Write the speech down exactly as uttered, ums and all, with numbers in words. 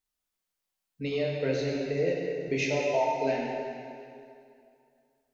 Near present-day Bishop Auckland.